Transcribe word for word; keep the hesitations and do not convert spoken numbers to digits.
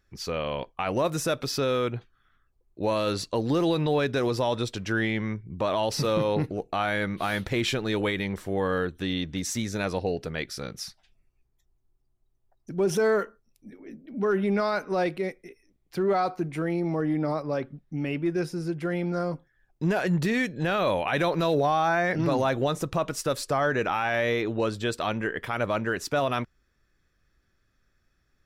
And so I love this episode. Was a little annoyed that it was all just a dream, but also I am I am patiently awaiting for the the season as a whole to make sense. Was there, were you not like throughout the dream, were you not like, maybe this is a dream though? No, dude, no, I don't know why, mm. but like once the puppet stuff started, I was just under kind of under its spell, and I'm